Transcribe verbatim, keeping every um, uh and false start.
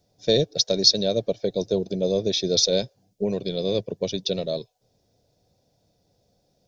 fet, està dissenyada per fer que el teu ordinador deixi de ser un ordinador de propòsit general.